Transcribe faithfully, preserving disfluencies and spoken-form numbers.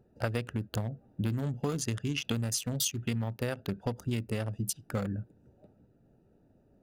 avec le temps, de nombreuses et riches donations supplémentaires de propriétaires viticoles.